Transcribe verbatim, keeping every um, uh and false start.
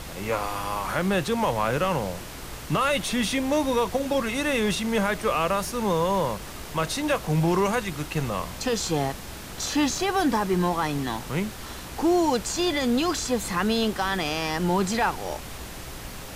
이야, 할매 정말 와 이라노. 나이 칠십 먹어가 공부를 이래 열심히 할 줄 알았으면 마 진짜 공부를 하지 그렇겠나. 칠십. 칠십은 답이 뭐가 있노? 어이? 구, 칠은 육십삼이니까네 뭐지라고.